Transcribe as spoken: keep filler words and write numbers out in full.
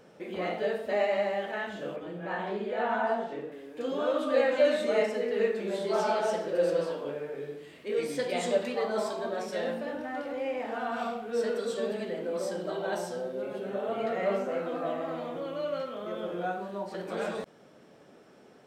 Je viens de faire un joli mariage, tout ce que je désire, c'est que tu sois heureux. Et oui, c'est aujourd'hui les noces de ma sœur. C'est aujourd'hui les noces de ma sœur. C'est aujourd'hui.